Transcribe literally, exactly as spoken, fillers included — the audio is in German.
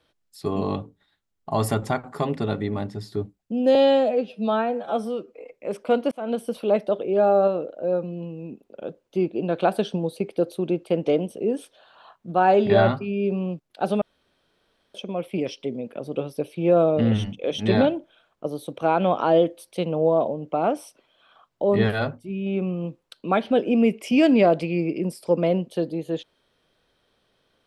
so außer Takt kommt oder wie meintest du? Nee, ich meine, also es könnte sein, dass das vielleicht auch eher ähm, die, in der klassischen Musik dazu die Tendenz ist, weil ja Ja, die, also man ist schon mal vierstimmig, also du hast ja vier St- mhm. äh, Ja, Stimmen, also Soprano, Alt, Tenor und Bass. Und ja, die manchmal imitieren ja die Instrumente diese